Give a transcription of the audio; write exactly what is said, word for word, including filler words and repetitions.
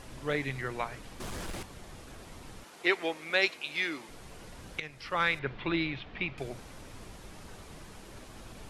great in your life. It will make you, in trying to please people,